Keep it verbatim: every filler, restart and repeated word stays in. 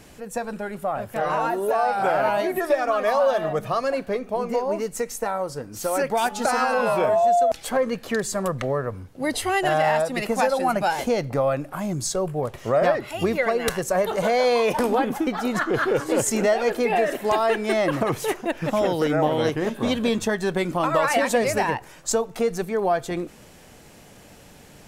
At seven thirty-five. Okay. I love that. Right. You did that on Ellen with how many ping pong we did, balls? We did six thousand. So six I brought you some of just trying to cure summer boredom. We're trying not to ask too many because questions. Because I don't want a kid going, I am so bored. Right. Now, we played that. with this. I had, hey, what did you do? Did you see that? That came just flying in. Holy moly. You need to be in charge of the ping pong balls. Right, Here's what I was thinking. That. So, kids, if you're watching,